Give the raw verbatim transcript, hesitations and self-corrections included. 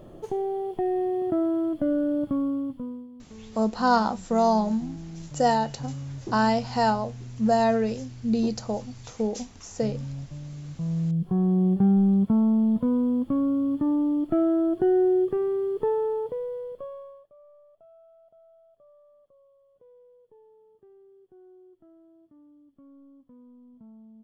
Apart from that, I have very little to say.